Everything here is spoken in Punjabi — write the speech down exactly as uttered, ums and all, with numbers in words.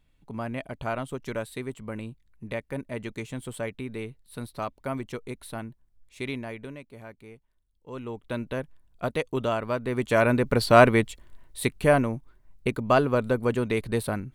ਲੋਕਮਾਨਿਆ ਅਠਾਰਾਂ ਸੌ ਚੁਰਾਸੀ ਵਿੱਚ ਬਣੀ ਡੈੱਕਨ ਐਜੂਕੇਸ਼ਨ ਸੁਸਾਇਟੀ ਦੇ ਸੰਸਥਾਪਕਾਂ ਵਿੱਚੋਂ ਇੱਕ ਸਨ, ਸ਼੍ਰੀ ਨਾਇਡੂ ਨੇ ਕਿਹਾ ਕਿ ਉਹ ਲੋਕਤੰਤਰ ਅਤੇ ਉਦਾਰਵਾਦ ਦੇ ਵਿਚਾਰਾਂ ਦੇ ਪ੍ਰਸਾਰ ਵਿੱਚ ਸਿੱਖਿਆ ਨੂੰ ਇੱਕ ਬਲ ਵਰਧਕ ਵਜੋਂ ਦੇਖਦੇ ਸਨ।